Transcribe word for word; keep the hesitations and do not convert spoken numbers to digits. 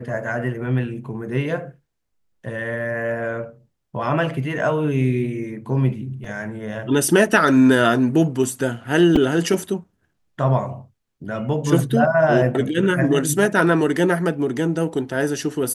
بتاعت عادل إمام الكوميدية. آه وعمل كتير قوي كوميدي يعني. انا سمعت عن عن بوبوس ده، هل هل شفته؟ طبعا، ده بوبوس ده. شفته. انت ومرجان، بتتكلم. سمعت عن مرجان احمد مرجان ده وكنت عايز اشوفه، بس